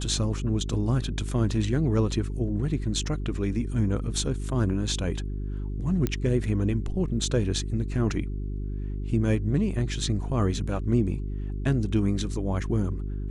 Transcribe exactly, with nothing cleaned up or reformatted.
Mister Sultan was delighted to find his young relative already constructively the owner of so fine an estate, one which gave him an important status in the county. He made many anxious inquiries about Mimi and the doings of the White Worm,